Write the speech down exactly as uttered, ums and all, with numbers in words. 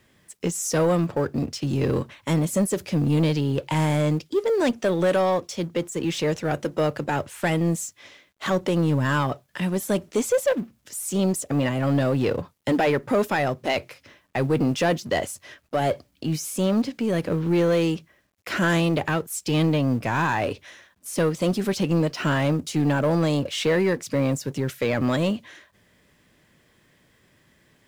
is so important to you, and a sense of community, and even like the little tidbits that you share throughout the book about friends helping you out. I was like, this is a, seems, I mean, I don't know you, and by your profile pic, I wouldn't judge this, but you seem to be like a really kind, outstanding guy. So thank you for taking the time to not only share your experience with your family,